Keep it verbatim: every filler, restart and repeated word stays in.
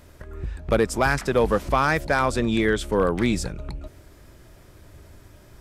But it's lasted over five thousand years for a reason.